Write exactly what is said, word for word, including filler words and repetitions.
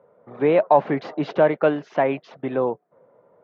way of its historical sites below.